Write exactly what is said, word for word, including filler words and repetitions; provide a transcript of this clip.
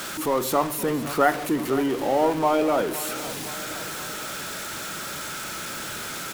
for something practically all my life.